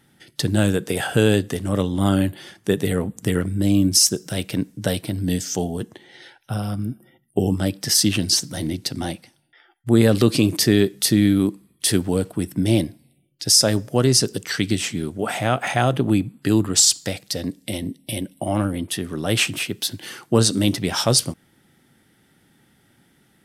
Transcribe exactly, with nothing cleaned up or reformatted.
to know that they're heard, they're not alone, that they're they're a means that they can they can move forward um, or make decisions that they need to make. We are looking to to to work with men to say, what is it that triggers you? How how do we build respect and and and honour into relationships, and what does it mean to be a husband?